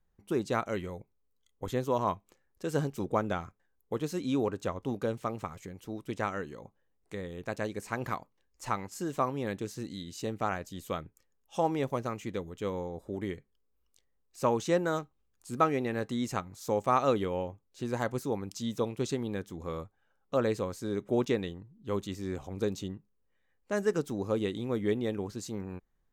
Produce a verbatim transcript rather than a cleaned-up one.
最佳二优。我先说哈，这是很主观的啊，我就是以我的角度跟方法选出最佳二优，给大家一个参考。场次方面呢，就是以先发来计算，后面换上去的我就忽略。首先呢，职棒元年的第一场首发二游、哦，其实还不是我们记忆中最鲜明的组合。二垒手是郭建霖，尤其是洪振清。但这个组合也因为元年罗士信